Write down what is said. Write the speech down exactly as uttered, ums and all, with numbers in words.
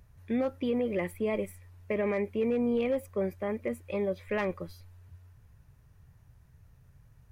No tiene glaciares, pero mantiene nieves constantes en los flancos.